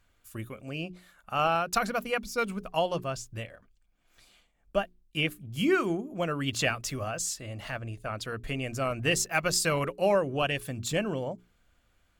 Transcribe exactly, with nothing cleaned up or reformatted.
frequently uh, talks about the episodes with all of us there. But if you want to reach out to us and have any thoughts or opinions on this episode or What If in general,